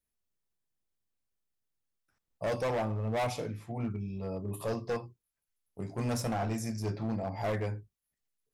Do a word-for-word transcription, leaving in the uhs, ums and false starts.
اه طبعا انا بعشق الفول بال- بالخلطة، ويكون مثلا عليه زيت زيتون او حاجة.